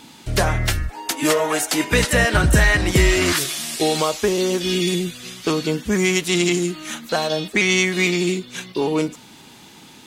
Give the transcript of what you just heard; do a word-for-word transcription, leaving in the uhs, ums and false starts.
You always keep it ten on ten, yeah. Oh my baby, looking pretty, flat and free, going